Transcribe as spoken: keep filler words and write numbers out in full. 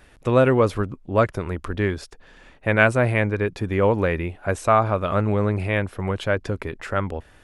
The letter was reluctantly produced, and as I handed it to the old lady, I saw how the unwilling hand from which I took it trembled.